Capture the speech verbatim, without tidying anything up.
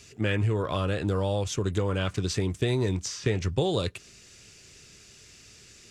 men who are on it, and they're all sort of going after the same thing. And Sandra Bullock